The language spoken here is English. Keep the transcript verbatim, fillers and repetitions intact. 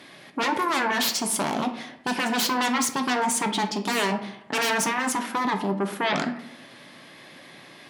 One thing I wished to say, because we shall never speak on this subject again, and I was always afraid of you before.